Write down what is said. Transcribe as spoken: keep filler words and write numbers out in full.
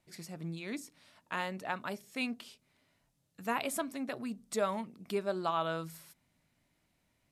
six or seven years. And um, I think that is something that we don't give a lot of